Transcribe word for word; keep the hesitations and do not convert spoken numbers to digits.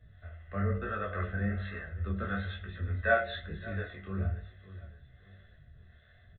Per ordre de preferència, totes les especialitats que siga titular.